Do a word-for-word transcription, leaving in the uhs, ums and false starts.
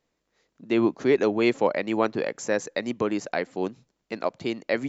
They would create a way for anyone to access anybody's iPhone and obtain every